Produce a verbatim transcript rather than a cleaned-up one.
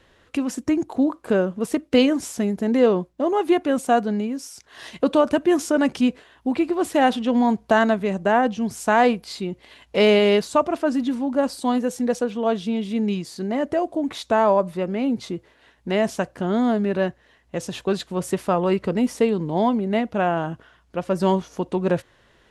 Porque você tem cuca, você pensa, entendeu? Eu não havia pensado nisso. Eu tô até pensando aqui, o que que você acha de eu montar, na verdade, um site eh, só para fazer divulgações assim dessas lojinhas de início, né? Até eu conquistar, obviamente, né, essa câmera, essas coisas que você falou aí que eu nem sei o nome, né, para para fazer uma fotografia.